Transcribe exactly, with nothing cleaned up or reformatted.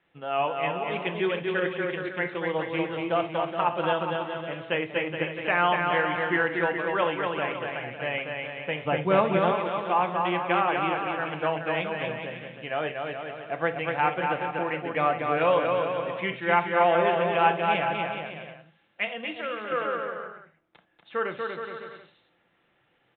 No, and what you can do in church, you can sprinkle a little Jesus dust on top of them and say things that sound very spiritual, but really you're saying the same thing. Things like, well, you know, the sovereignty of God, He has determined all things, and, you know, it's, everything happens according to God's will, and the future, after all, is in God's hands. And these are sort of, sort of